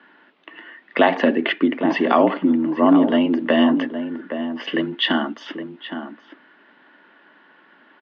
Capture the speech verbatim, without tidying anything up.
Gleichzeitig spielten sie auch in Ronnie Lane's Band Slim Chance.